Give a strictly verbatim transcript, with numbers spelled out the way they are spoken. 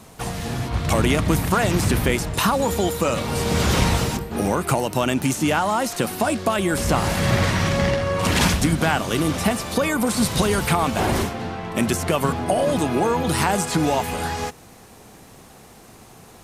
Party up with friends to face powerful foes. Or call upon N P C allies to fight by your side. Do battle in intense player versus player combat. And discover all the world has to offer.